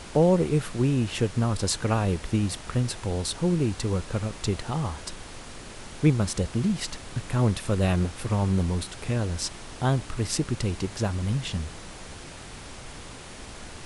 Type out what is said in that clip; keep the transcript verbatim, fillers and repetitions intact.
or if we should not ascribe these principles wholly to a corrupted heart, we must at least account for them from the most careless and precipitate examination.